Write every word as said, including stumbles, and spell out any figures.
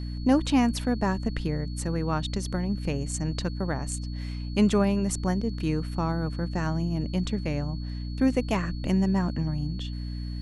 No chance for a bath appeared, so we washed his burning face and took a rest, enjoying the splendid view far over valley and intervale through the gap in the mountain range.